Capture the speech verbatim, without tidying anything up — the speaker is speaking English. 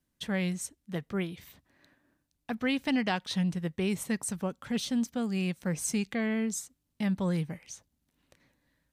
Troy's The Brief. A brief introduction to the basics of what Christians believe for seekers and believers.